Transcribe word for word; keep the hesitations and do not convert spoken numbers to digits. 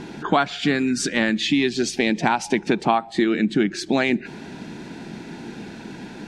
questions, and she is just fantastic to talk to and to explain